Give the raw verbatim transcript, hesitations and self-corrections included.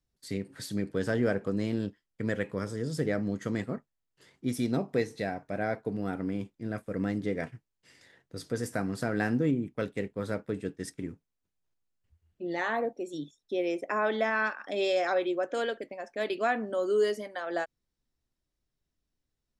Sí, pues si me puedes ayudar con el que me recojas y eso sería mucho mejor. Y si no, pues ya para acomodarme en la forma en llegar. Entonces, pues estamos hablando y cualquier cosa, pues yo te escribo. Claro que sí. Si quieres, habla, eh, averigua todo lo que tengas que averiguar, no dudes en hablar.